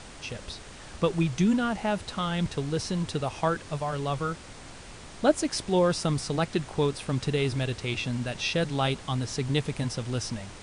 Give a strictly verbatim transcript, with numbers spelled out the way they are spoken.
chips. But we do not have time to listen to the heart of our lover. Let's explore some selected quotes from today's meditation that shed light on the significance of listening.